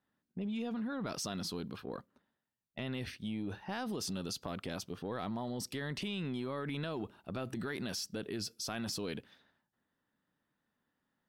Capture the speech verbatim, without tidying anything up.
Maybe you haven't heard about Sinusoid before. And if you have listened to this podcast before, I'm almost guaranteeing you already know about the greatness that is Sinusoid.